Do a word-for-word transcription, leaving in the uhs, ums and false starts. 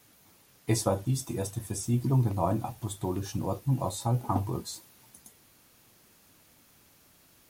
Es war dies die erste Versiegelung der neuen Apostolischen Ordnung außerhalb Hamburgs.